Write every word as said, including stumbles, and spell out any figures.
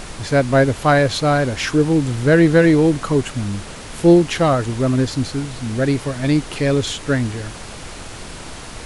He sat by the fireside, a shriveled, very, very old coachman, full charged with reminiscences and ready for any careless stranger.